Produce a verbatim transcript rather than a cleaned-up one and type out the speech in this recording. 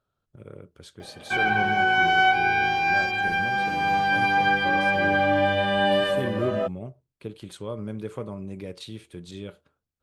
Heu, parce que c'est le seul moment que que là actuellement, c'est le moment qui fait qui fait le moment, quel qu'il soit, même des fois dans le négatif, te dire